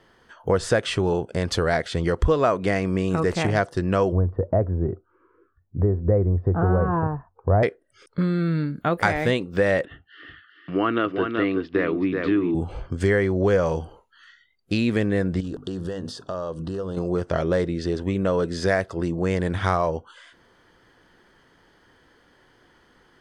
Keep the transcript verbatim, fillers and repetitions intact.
or sexual interaction. Your pullout game means okay. that you have to know when to exit this dating situation, ah. right? Mm, okay. I think that one of the, one things, of the things that we that do we... very well, even in the events of dealing with our ladies, is we know exactly when and how